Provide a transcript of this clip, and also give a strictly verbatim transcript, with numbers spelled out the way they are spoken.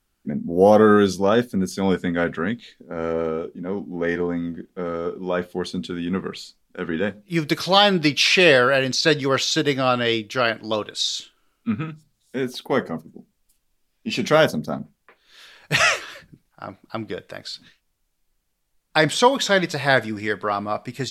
I mean, water is life, and it's the only thing I drink. Uh, you know, ladling uh, life force into the universe every day. You've declined the chair, and instead you are sitting on a giant lotus. Mm-hmm. It's quite comfortable. You should try it sometime. I'm, I'm good, thanks. I'm so excited to have you here, Brahma, because